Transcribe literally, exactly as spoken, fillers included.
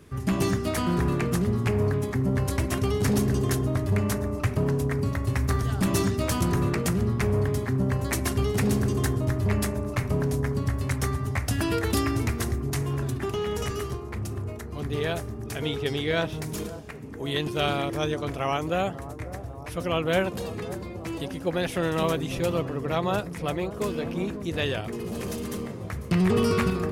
Amics i amigues, oients de Ràdio Contrabanda, soc l'Albert i aquí comença una nova edició del programa Flamenco d'aquí i d'allà.